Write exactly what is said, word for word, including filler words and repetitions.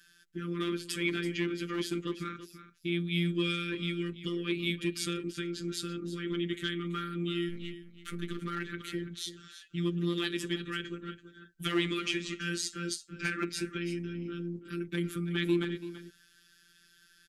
You know, when I was a teenager, it was a very simple path. You you were you were a boy. You did certain things in a certain way. When you became a man, you, you probably got married, had kids. You were more likely to be the breadwinner, very much as as as parents have been and, and, and have been for many many many.